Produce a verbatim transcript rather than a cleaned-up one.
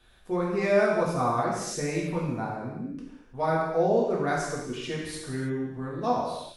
For here was I safe on land, while all the rest of the ship's crew were lost.